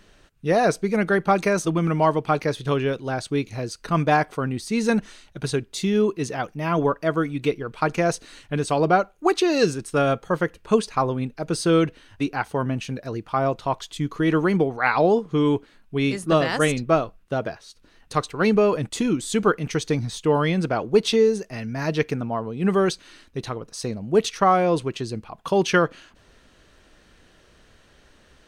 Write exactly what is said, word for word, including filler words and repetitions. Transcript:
Yeah, speaking of great podcasts, the Women of Marvel podcast we told you last week has come back for a new season. Episode two is out now wherever you get your podcasts, and it's all about witches. It's the perfect post-Halloween episode. The aforementioned Ellie Pyle talks to creator Rainbow Rowell, who we is love. Rainbow, the best. Talks to Rainbow and two super interesting historians about witches and magic in the Marvel Universe. They talk about the Salem witch trials, witches in pop culture.